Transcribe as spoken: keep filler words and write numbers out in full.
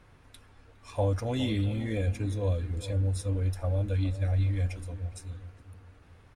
好中艺音乐制作有限公司为台湾的一家音乐制作公司。